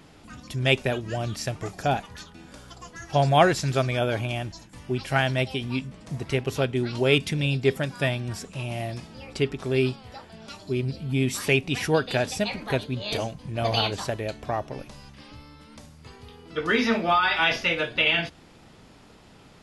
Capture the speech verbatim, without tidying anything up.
to make that one simple cut. Home artisans, on the other hand, we try and make it, you, the table saw do way too many different things, and typically we use safety shortcuts simply because we don't know how to set it up properly. The reason why I say the band